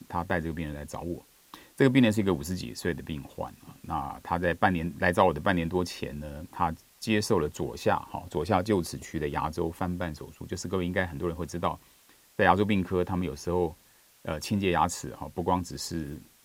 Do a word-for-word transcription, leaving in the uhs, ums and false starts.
他带这个病人来找我。这个病人是一个五十几岁的病患啊，那他在半年来找我的半年多前呢，他接受了左下哈左下臼齿区的牙周翻瓣手术，就是各位应该很多人会知道，在牙周病科他们有时候呃清洁牙齿哈，不光只是